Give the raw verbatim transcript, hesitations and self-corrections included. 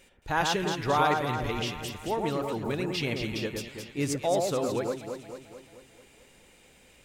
Passion, drive, and patience. The formula for winning championships is also what